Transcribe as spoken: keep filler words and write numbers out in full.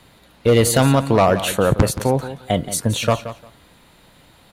It is somewhat large for a pistol and is constructed